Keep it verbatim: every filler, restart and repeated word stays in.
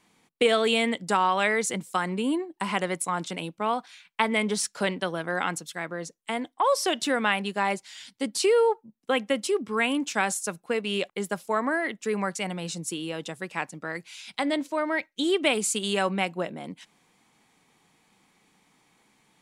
billion dollars in funding ahead of its launch in April, and then just couldn't deliver on subscribers. And also to remind you guys, the two like the two brain trusts of Quibi is the former DreamWorks Animation C E O, Jeffrey Katzenberg, and then former eBay C E O, Meg Whitman.